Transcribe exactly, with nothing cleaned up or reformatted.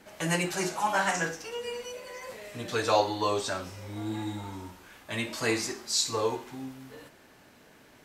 And then he plays all the high notes. And he plays all the low sounds. And he plays it slow.